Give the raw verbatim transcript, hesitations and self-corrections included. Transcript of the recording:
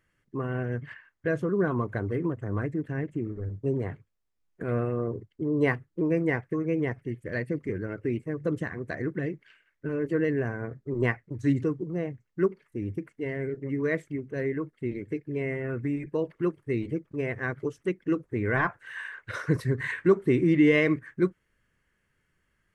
Mà đa số lúc nào mà cảm thấy mà thoải mái thư thái thì nghe nhạc. Ờ, nhạc nghe nhạc tôi nghe nhạc thì sẽ lại theo kiểu là tùy theo tâm trạng tại lúc đấy. Ờ, cho nên là nhạc gì tôi cũng nghe, lúc thì thích nghe u ét u ca, lúc thì thích nghe V-pop, lúc thì thích nghe acoustic, lúc thì rap lúc thì i đi em, lúc